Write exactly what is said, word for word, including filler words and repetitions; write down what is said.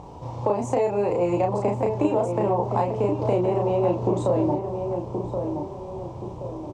pueden ser, eh, digamos que efectivas, pero hay que tener bien el pulso del motor.